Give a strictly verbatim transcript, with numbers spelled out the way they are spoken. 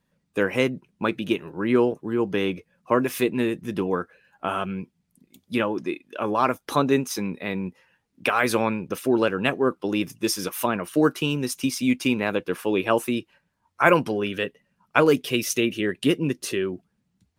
their head might be getting real, real big, hard to fit in the, the door. Um, you know, the, a lot of pundits and, and guys on the Four Letter Network believe that this is a Final Four team, this T C U team, now that they're fully healthy. I don't believe it. I like K-State here, getting the two.